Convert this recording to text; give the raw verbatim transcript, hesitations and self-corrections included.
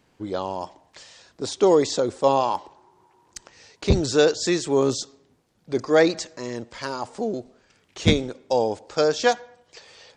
we are. The story so far. King Xerxes was the great and powerful king of Persia.